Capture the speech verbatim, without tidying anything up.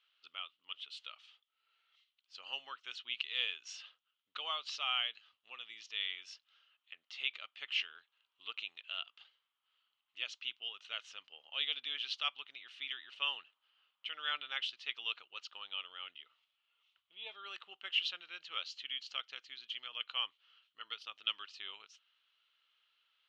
about a bunch of stuff. So homework this week is go outside one of these days and take a picture looking up. Yes, people, it's that simple. All you got to do is just stop looking at your feet or at your phone. Turn around and actually take a look at what's going on around you. If you have a really cool picture, send it in to us. two dudes talk tattoos at gmail dot com. Remember, it's not the number two. It's